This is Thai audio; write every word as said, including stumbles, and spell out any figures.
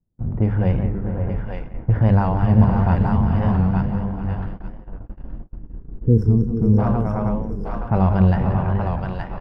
ที่เคยที่เคยเล่าให้หมอฟังเล่าให้หมอฟังคือเขาทะเลาะกันแหละทะเลาะกันแหละ